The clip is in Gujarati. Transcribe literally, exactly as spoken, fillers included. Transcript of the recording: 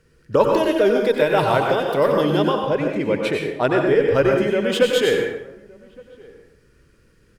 ડોક્ટરે કહ્યું કે તેના હાડકાં ત્રણ મહિનામાં ફરીથી વધશે અને તે ફરીથી રમી શકશે.